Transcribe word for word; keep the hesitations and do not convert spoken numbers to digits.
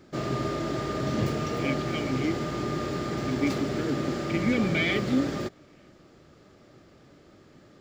That's coming here. And be prepared. Can you imagine